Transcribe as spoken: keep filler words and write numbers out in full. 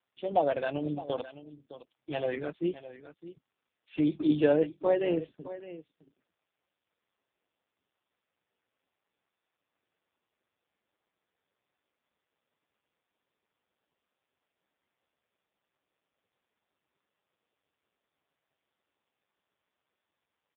Yo la verdad no me importa, no me importa. Me lo digo así, me lo digo así. Sí, y yo después de eso, después de eso,